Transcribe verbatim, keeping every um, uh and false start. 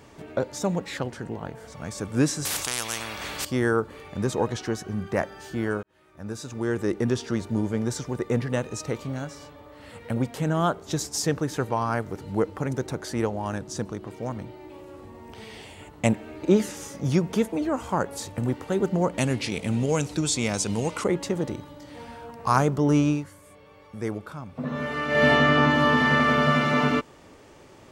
a somewhat sheltered life. And I said, this is failing here, and this orchestra is in debt here, and this is where the industry is moving, this is where the internet is taking us. And we cannot just simply survive with putting the tuxedo on and simply performing. And if you give me your heart and we play with more energy and more enthusiasm, more creativity, I believe they will come.